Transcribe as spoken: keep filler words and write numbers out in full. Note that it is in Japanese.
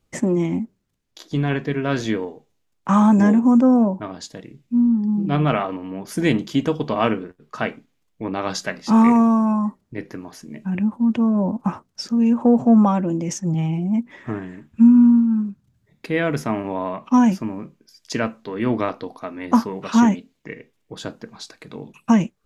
ですね。聞き慣れてるラジオああ、なるをほど。流したり、うんうん。なんならあのもうすでに聞いたことある回を流したりしてあ寝てますね。あ、なるほど。あ、そういう方法もあるんですね。はい。うん。ケーアール さんは、はい。その、ちらっとヨガとか瞑あ、想が趣はい。味っておっしゃってましたけど、はい。